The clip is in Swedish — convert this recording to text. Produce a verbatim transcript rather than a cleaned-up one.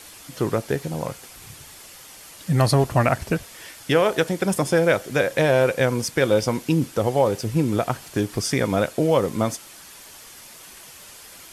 tror du att det kan ha varit? Är det någon som fortfarande är aktiv? Ja, jag tänkte nästan säga det. Det är en spelare som inte har varit så himla aktiv på senare år, men